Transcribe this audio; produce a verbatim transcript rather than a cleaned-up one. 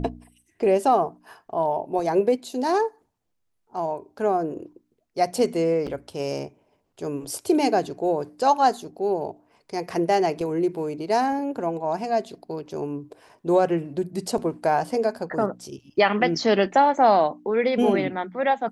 그래서 어 뭐 양배추나 어 그런 야채들 이렇게 좀 스팀해 가지고 쪄 가지고 그냥 간단하게 올리브 오일이랑 그런 거 해 가지고 좀 노화를 늦 늦춰 볼까 생각하고 그럼 있지. 음. 양배추를 쪄서 올리브 음. 오일만 뿌려서